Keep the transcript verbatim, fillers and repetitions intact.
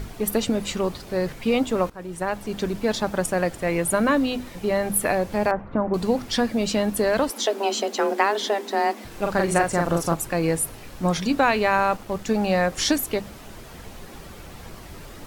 Jesteśmy wśród tych pięciu lokalizacji, czyli pierwsza preselekcja jest za nami, więc teraz w ciągu dwóch, trzech miesięcy rozstrzygnie się ciąg dalszy, czy lokalizacja wrocławska jest możliwa. Ja poczynię wszystkie